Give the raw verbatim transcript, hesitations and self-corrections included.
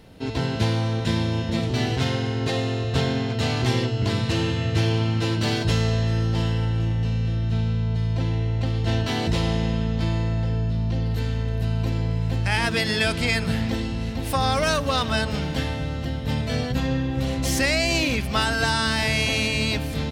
I've been looking for a woman, save my life.